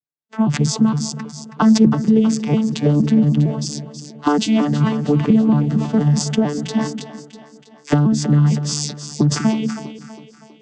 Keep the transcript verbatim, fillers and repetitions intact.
Christmas, until the police came to to us. Haji and I would be among the first to enter. Those nights would fade.